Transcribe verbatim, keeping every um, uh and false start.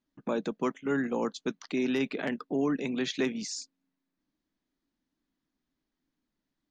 by the Butler Lords with Gaelic and Old English levies.